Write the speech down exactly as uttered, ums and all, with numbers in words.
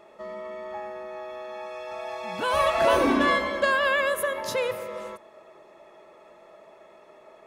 The commanders in chief